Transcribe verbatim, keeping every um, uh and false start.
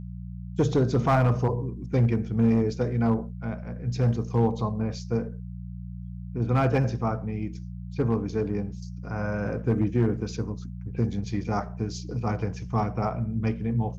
just a, it's a final thought, thinking for me is that, you know, uh, in terms of thoughts on this, that there's an identified need, civil resilience, uh, the review of the Civil Contingencies Act has, has identified that and making it more